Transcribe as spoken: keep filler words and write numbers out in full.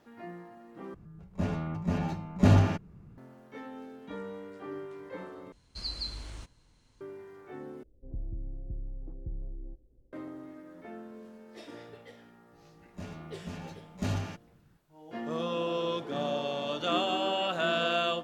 Oh God, our help,